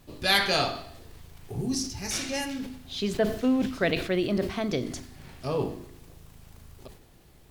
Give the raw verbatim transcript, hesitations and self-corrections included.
Back up. Who's Tess again? She's the food critic for The Independent. Oh.